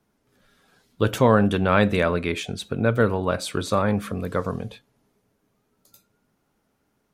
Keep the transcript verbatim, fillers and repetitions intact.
Littorin denied the allegations but nevertheless resigned from the government.